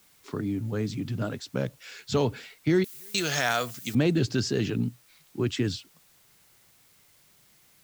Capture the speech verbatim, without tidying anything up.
for you in ways you did not expect. So here you have, you've made this decision, which is